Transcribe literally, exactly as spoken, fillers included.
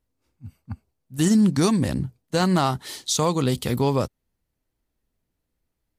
Vingummin, denna sagolika gåva.